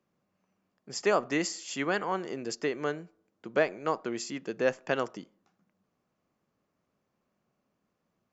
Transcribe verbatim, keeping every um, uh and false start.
instead of this she went on in the statement to beg not to receive the death penalty